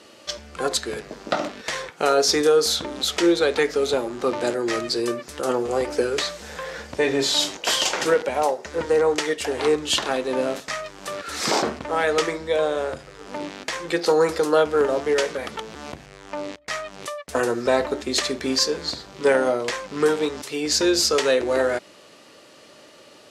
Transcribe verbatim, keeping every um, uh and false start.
That's good. Uh, see those screws? I take those out and put better ones in. I don't like those. They just strip out and they don't get your hinge tight enough. Alright, let me uh, get the Lincoln lever and I'll be right back. Alright, I'm back with these two pieces. They're uh, moving pieces, so they wear out.